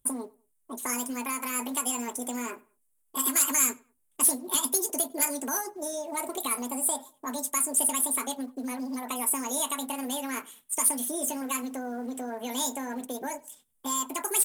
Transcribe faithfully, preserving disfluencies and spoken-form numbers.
Assim, a gente fala, né, que não é pra, pra brincadeira, não. Aqui tem uma. É, é uma. É uma assim, é, tem de tudo. Tem um lado muito bom e um lado complicado, né? Então, às vezes, você, alguém te passa um que você vai sem saber com uma, uma localização ali, acaba entrando no meio de uma situação difícil, num lugar muito, muito violento, muito perigoso. É, porque é um pouco mais